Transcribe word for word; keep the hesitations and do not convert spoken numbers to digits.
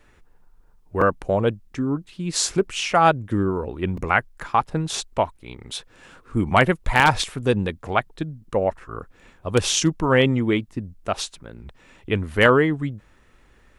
Whereupon a dirty, slipshod girl in black cotton stockings, who might have passed for the neglected daughter of a superannuated dustman, in very re-